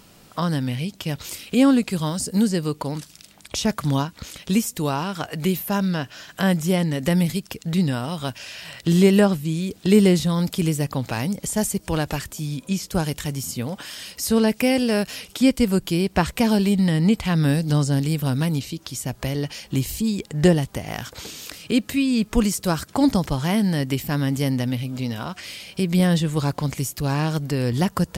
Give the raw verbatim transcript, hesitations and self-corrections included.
en Amérique. Et en l'occurrence, nous évoquons chaque mois l'histoire des femmes indiennes d'Amérique du Nord, les, leur vie, les légendes qui les accompagnent. Ça, c'est pour la partie histoire et tradition, sur laquelle, qui est évoquée par Caroline Needhammer dans un livre magnifique qui s'appelle « Les filles de la Terre ». Et puis, pour l'histoire contemporaine des femmes indiennes d'Amérique du Nord, eh bien, je vous raconte l'histoire de Lakota